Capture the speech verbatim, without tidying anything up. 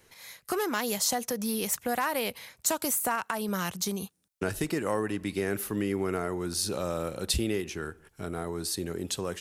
Come mai ha scelto di esplorare ciò che sta ai margini? I think it already began for me when I was uh, a teenager and I was, you know, intellectually